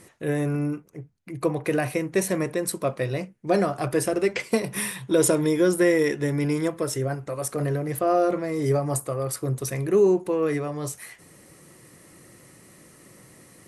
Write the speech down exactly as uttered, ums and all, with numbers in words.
en- como que la gente se mete en su papel, ¿eh? Bueno, a pesar de que los amigos de, de mi niño pues iban todos con el uniforme, íbamos todos juntos en grupo, íbamos